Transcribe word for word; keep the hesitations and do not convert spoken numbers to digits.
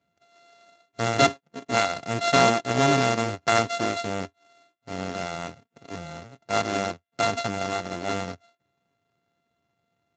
Uh, and so eliminating bounces and, and uh, uh, audio bouncing all over the room